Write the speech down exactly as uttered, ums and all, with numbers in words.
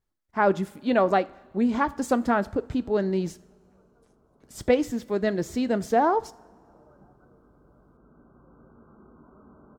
How'd you, you know, like we have to sometimes put people in these spaces for them to see themselves.